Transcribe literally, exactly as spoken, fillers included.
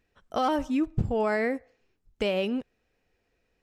Oh, you poor thing.